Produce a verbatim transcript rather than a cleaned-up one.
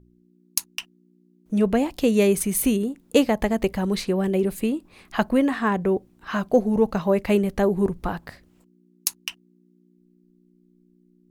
Nyũmba ya K I C C ĩ gatagatĩ ka mũciĩ wa Nairobi, hakuhĩ na handũ ha kũhurũka hoĩkaine ta Uhuru Park.